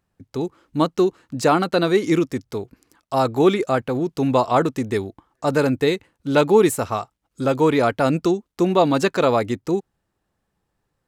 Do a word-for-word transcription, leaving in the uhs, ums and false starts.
ಮತ್ತು ಜಾಣತನವೇ ಇರುತ್ತಿತ್ತು. ಆ ಗೋಲಿ ಆಟವು ತುಂಬ ಆಡುತ್ತಿದ್ದೆವು, ಅದರಂತೆ ಲಗೋರಿ ಸಹ, ಲಗೋರಿ ಆಟ ಅಂತೂ ತುಂಬ ಮಜಕರವಾಗಿತ್ತು.